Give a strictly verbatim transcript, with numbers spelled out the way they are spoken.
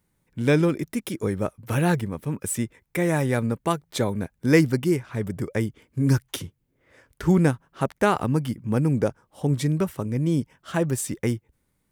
ꯂꯂꯣꯟ-ꯏꯇꯤꯛꯀꯤ ꯑꯣꯏꯕ ꯚꯥꯔꯥꯒꯤ ꯃꯐꯝ ꯑꯁꯤ ꯀꯌꯥ ꯌꯥꯝꯅ ꯄꯥꯛ-ꯆꯥꯎꯅ ꯂꯩꯕꯒꯦ ꯍꯥꯏꯕꯗꯨ ꯑꯩ ꯉꯛꯈꯤ꯫ ꯊꯨꯅ ꯍꯞꯇꯥ ꯑꯃꯒꯤ ꯃꯅꯨꯡꯗ ꯍꯣꯡꯖꯤꯟꯕ ꯐꯪꯒꯅꯤ ꯍꯥꯏꯕꯁꯤ ꯑꯩ